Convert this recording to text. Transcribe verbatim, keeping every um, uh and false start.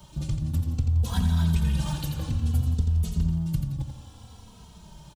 one hundred